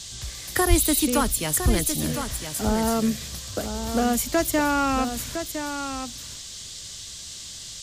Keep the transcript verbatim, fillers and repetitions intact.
Care este situația? Spuneți-ne. Uh, uh, situația... Uh, situația...